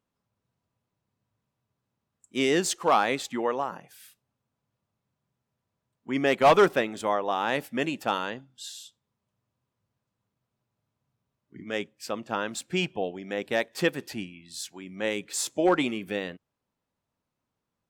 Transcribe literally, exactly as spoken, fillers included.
Is Christ your life? We make other things our life many times. We make sometimes people, we make activities, we make sporting events.